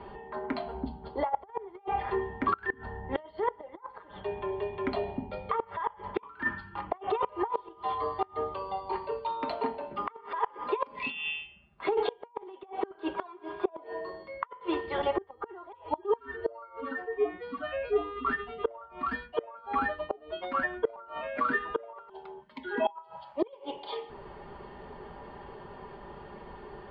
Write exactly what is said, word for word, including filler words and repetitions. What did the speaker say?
La bonne lettre. Le jeu de l'intrus. Attrape, baguette magique. Attrape, gâteau. Récupère les gâteaux qui tombent du ciel. Appuie sur les boutons colorés pour tout. Musique.